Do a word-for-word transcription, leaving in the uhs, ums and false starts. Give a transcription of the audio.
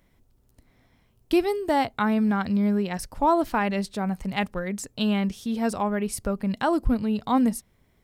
Given that I am not nearly as qualified as Jonathan Edwards, and he has already spoken eloquently on this,